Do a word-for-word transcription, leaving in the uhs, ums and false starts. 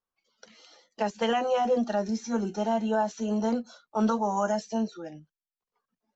Gaztelaniaren tradizio literarioa zein den ondo gogoratzen zuen.